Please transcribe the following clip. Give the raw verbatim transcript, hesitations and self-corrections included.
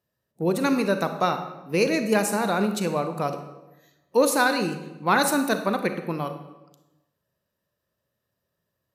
భోజనం మీద తప్ప వేరే ధ్యాస రాణించేవాడు కాదు. ఓసారి వనసంతర్పణ పెట్టుకున్నారు.